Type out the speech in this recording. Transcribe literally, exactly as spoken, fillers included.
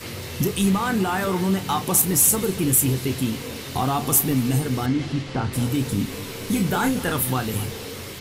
जो ईमान लाए और उन्होंने आपस में सब्र की नसीहतें की और आपस में मेहरबानी की ताकीदें की, ये दाईं तरफ वाले हैं।